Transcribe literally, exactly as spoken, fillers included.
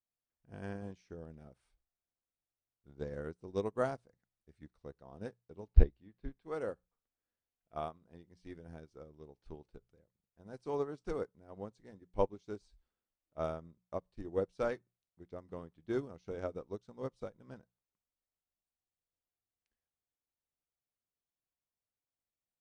And sure enough, there's the little graphic. If you click on it, it'll take you to Twitter. Um, and you can see even it has a little tooltip there. And that's all there is to it. Now, once again, you publish this um, up to your website, which I'm going to do, and I'll show you how that looks on the website in a minute.